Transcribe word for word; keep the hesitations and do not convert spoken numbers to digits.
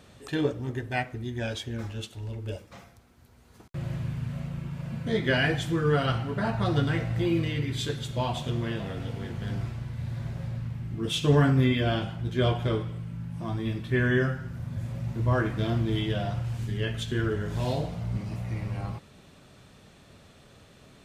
to it. We'll get back with you guys here in just a little bit. Hey guys, we're uh, we're back on the nineteen eighty-six Boston Whaler that we've been restoring the uh, the gel coat on the interior. We've already done the uh, the exterior hull.